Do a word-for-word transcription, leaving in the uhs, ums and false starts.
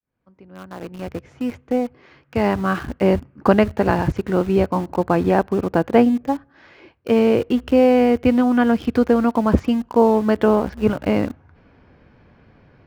Continúa una avenida que existe, que además eh, conecta la ciclovía con Copayapo y Ruta treinta, eh, y que tiene una longitud de uno coma cinco metros, eh,